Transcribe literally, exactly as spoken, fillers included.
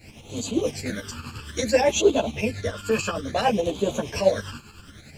these helix units, it's actually going to paint that fish on the bottom in a different color.